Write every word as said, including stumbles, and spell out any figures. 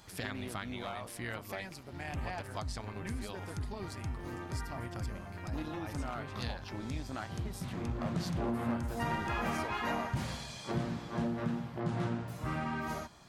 family finding out in fear of like of what the fuck someone would feel. That they're closing is tough to take. We're losing our yeah. culture. We're using our history on the storefront that's been done so far.